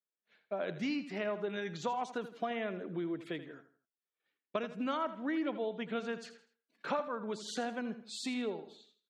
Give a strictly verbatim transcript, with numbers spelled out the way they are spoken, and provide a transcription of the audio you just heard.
a detailed and an exhaustive plan, we would figure. But it's not readable because it's covered with seven seals.